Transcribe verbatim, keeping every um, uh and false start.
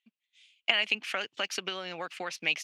And I think fle- flexibility in the workforce makes